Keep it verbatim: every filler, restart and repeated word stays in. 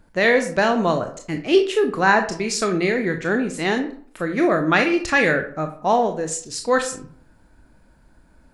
There's Belle Mullet, and ain't you glad to be so near your journey's end? For you are mighty tired of all this discoursing.